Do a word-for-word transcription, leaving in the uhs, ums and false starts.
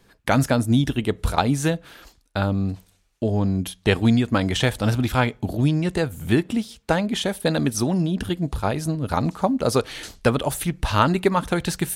ganz, ganz niedrige Preise ähm, und der ruiniert mein Geschäft. Und dann ist mir die Frage, ruiniert der wirklich dein Geschäft, wenn er mit so niedrigen Preisen rankommt? Also da wird auch viel Panik gemacht, habe ich das Gefühl.